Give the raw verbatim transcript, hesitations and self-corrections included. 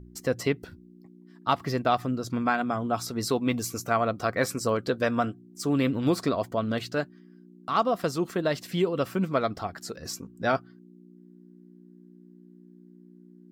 ist der Tipp. Abgesehen davon, dass man meiner Meinung nach sowieso mindestens dreimal am Tag essen sollte, wenn man zunehmen und Muskeln aufbauen möchte. Aber versuch vielleicht vier oder fünfmal am Tag zu essen. Ja?